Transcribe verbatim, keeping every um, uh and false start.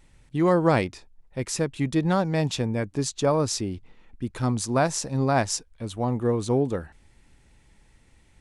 You are right, except you did not mention that this jealousy becomes less and less as one grows older.